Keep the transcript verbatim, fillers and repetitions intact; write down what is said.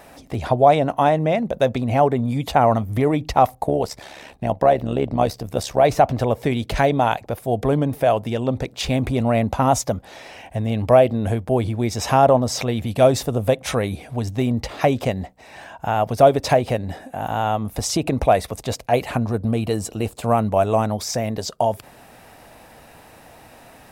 the Hawaiian Ironman, but they've been held in Utah on a very tough course. Now, Braden led most of this race up until a thirty k mark before Blumenfeld, the Olympic champion, ran past him. And then Braden, who, boy, he wears his heart on his sleeve, he goes for the victory, was then taken, uh, was overtaken um, for second place with just eight hundred metres left to run by Lionel Sanders of